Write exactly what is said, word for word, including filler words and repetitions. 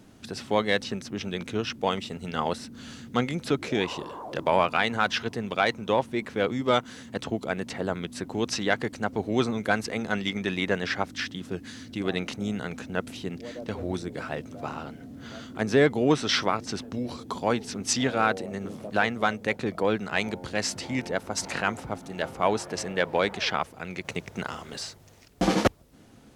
das Vorgärtchen zwischen den Kirschbäumchen hinaus. Man ging zur Kirche. Der Bauer Reinhard schritt den breiten Dorfweg querüber. Er trug eine Tellermütze, kurze Jacke, knappe Hosen und ganz eng anliegende lederne Schaftstiefel, die über den Knien an Knöpfchen der Hose gehalten waren. Ein sehr großes schwarzes Buch, Kreuz und Zierat, in den Leinwanddeckel golden eingepresst, hielt er fast krampfhaft in der Faust des in der Beuge scharf angeknickten Armes.